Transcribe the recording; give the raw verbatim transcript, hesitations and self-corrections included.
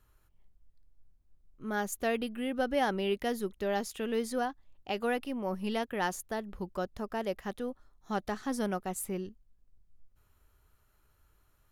Master ডিগ্ৰীৰ বাবে America যুক্তৰাষ্ট্ৰলৈ যোৱা এগৰাকী মহিলাক ৰাস্তাত ভোকত থকা দেখাটো হতাশাজনক আছিল।